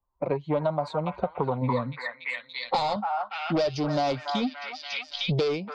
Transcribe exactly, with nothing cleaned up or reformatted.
Región amazónica colombiana. A. Guayunaiki. B.